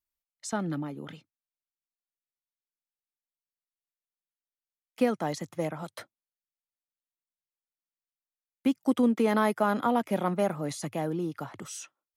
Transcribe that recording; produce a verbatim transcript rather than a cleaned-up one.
Sanna Majuri. Keltaiset verhot. Pikkutuntien aikaan alakerran verhoissa käy liikahdus.